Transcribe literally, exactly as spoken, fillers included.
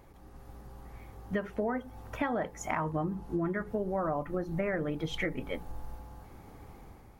The fourth Telex album, Wonderful World, was barely distributed.